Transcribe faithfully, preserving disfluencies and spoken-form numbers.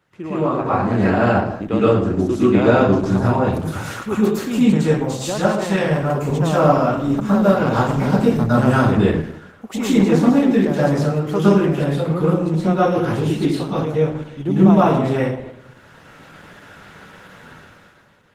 필요한 거 아니냐 이런 목소리가 높은 상황입니다. 그리고 특히 이제 뭐 지자체나 경찰이 판단을 나중에 하게 된다면 네. 혹시 이제 선생님들 입장에서는 교사들 입장에서는 그런 생각을 가질 수도 있을 것 같아요. 이른바 이제